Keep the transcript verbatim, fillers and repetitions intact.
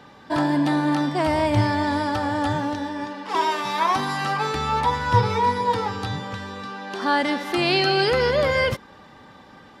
हर